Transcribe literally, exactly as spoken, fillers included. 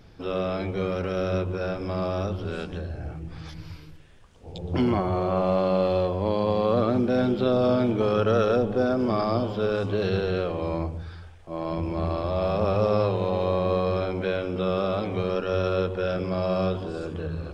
Zangara Bemazade Ma Ben Zangara Bemazade Ma Ben Zangara Bemazade